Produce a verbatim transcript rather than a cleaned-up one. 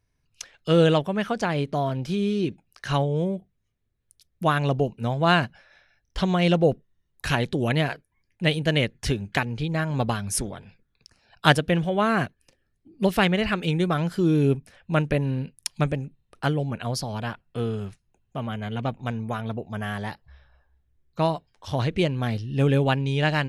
เออ เราก็ไม่เข้าใจตอนที่เขาวางระบบเนาะว่าทำไมระบบขายตั๋วเนี่ยในอินเทอร์เน็ตถึงกันที่นั่งมาบางส่วน อาจจะเป็นเพราะว่ารถไฟไม่ได้ทำเองด้วยมั้งคือมันเป็นมันเป็นอารมณ์เหมือนเอาซอร์สอะเออประมาณนั้นแล้วแบบมันวางระบบมานานแล้ว ก็ขอให้เปลี่ยนใหม่เร็วๆวันนี้แล้วกัน